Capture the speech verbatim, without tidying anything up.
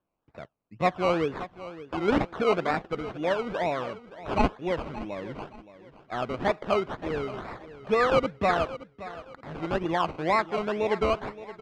Buffalo is elite quarterback, but his lows are shoplifting lows. Uh, the head coach is good, but he maybe lost the locker room a little bit.